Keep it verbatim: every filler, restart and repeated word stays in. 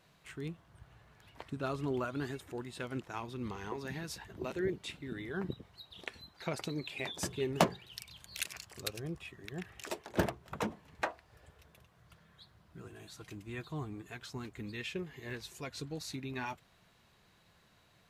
tree. two thousand eleven, it has forty-seven thousand miles. It has leather interior, custom cat skin leather interior. Really nice looking vehicle in excellent condition. It has flexible seating op